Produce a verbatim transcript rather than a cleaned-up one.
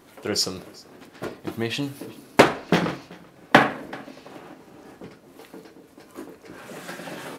There's some information.